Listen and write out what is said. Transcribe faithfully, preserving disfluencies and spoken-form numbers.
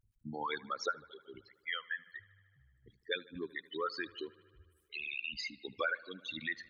no es más alto, pero efectivamente el cálculo que tú has hecho, eh, y si comparas con Chile, es